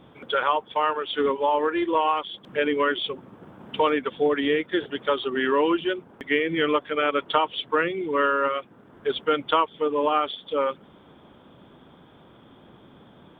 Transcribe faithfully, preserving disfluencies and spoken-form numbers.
to help farmers who have already lost anywhere from twenty to forty acres because of erosion. Again, you're looking at a tough spring where uh, it's been tough for the last uh,